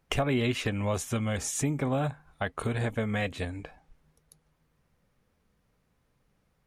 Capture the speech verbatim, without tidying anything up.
Retaliation was the most singular I could have imagined.